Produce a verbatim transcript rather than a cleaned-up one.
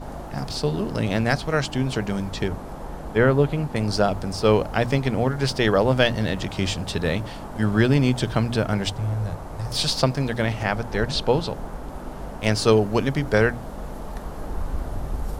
Absolutely, and that's what our students are doing too. They're looking things up, and so I think in order to stay relevant in education today, we really need to come to understand that it's just something they're going to have at their disposal. And so wouldn't it be better